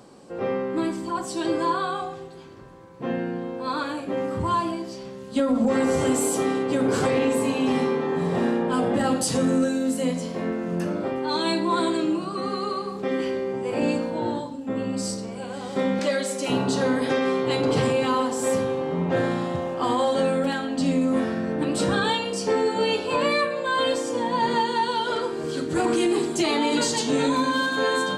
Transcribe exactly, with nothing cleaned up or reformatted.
My thoughts are loud, I'm quiet. You're worthless, you're crazy, about to lose it. I wanna move, they hold me still. There's danger and chaos all around you. I'm trying to hear myself. You're broken, damaged, you